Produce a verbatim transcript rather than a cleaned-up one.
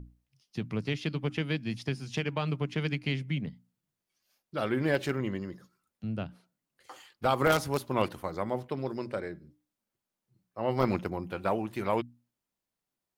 Se plătește după ce vede. Deci trebuie să cere bani după ce vede că ești bine. Da, lui nu i-a cerut nimeni nimic. Da. Dar vreau să vă spun altă fază. Am avut o mormântare. Am avut mai multe mormântări, dar ultim, la ultim